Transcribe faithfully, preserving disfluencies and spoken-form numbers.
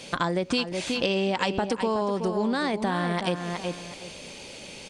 aldetik, e, aipatuko duguna eta... Et, et,